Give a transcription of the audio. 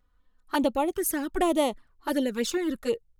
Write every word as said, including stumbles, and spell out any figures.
அந்த பழத்த சாப்பிடாத. அதுல விஷம் இருக்கு.